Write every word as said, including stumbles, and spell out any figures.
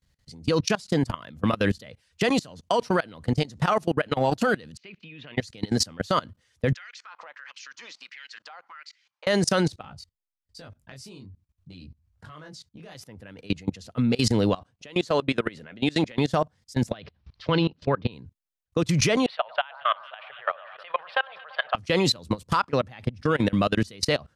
Deal just in time for Mother's Day. Genucel's Ultra Retinol contains a powerful retinol alternative. It's safe to use on your skin in the summer sun. Their dark spot corrector helps reduce the appearance of dark marks and sunspots. So, I've seen the comments. You guys think that I'm aging just amazingly well. Genucel would be the reason. I've been using Genucel since like twenty fourteen. Go to genucel dot com slash Shapiro. Save over seventy percent off Genucel's most popular package during their Mother's Day sale.